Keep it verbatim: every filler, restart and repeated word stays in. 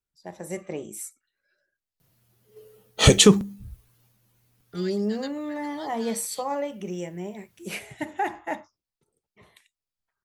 Você vai fazer três. Tchau. Menina, aí é só alegria, né? Aqui.